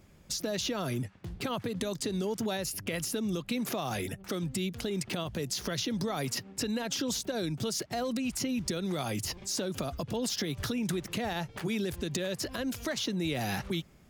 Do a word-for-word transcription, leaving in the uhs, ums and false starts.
their shine. Carpet Doctor Northwest gets them looking fine. From deep cleaned carpets fresh and bright to natural stone plus L V T done right. Sofa upholstery cleaned with care. We lift the dirt and freshen the air. We